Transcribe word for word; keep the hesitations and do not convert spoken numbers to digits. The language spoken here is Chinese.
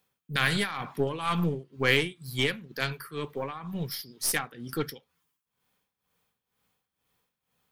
南亚柏拉木为野牡丹科柏拉木属下的一个种。